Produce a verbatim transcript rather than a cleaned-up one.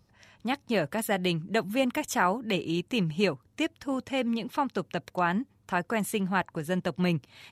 nhắc nhở các gia đình, động viên các cháu để ý tìm hiểu, tiếp thu thêm những phong tục tập quán, thói quen sinh hoạt của dân tộc mình,